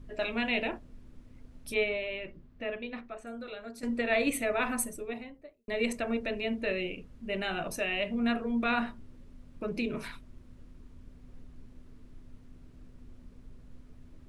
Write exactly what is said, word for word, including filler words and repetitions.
de tal manera que terminas pasando la noche entera ahí, se baja, se sube gente y nadie está muy pendiente de, de nada. O sea, es una rumba continua.